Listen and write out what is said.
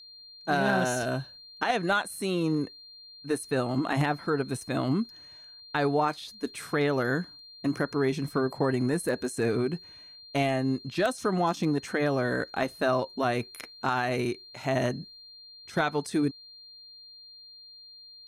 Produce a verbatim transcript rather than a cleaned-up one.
Yes. Uh, I have not seen this film. I have heard of this film. I watched the trailer in preparation for recording this episode. And just from watching the trailer, I felt like I had traveled to a